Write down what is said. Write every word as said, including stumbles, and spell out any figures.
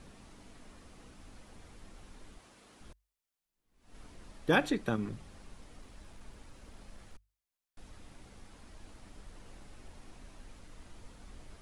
Gerçekten mi?